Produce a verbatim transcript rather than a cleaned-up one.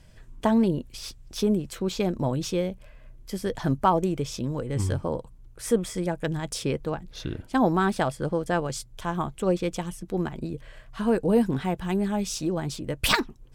当你心里出现某一些就是很暴力的行为的时候，嗯、是不是要跟他切断？是。像我妈小时候，在我她哈做一些家事不满意，她会我会很害怕，因为她会洗碗洗的啪，